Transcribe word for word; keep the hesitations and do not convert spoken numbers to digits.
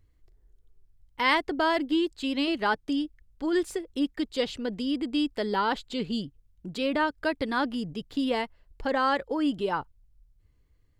ऐतबार गी चिरें रातीं पुलस इक चश्मदीद दी तलाश च ही, जेह्‌ड़ा घटना गी दिक्खियै फरार होई गेआ।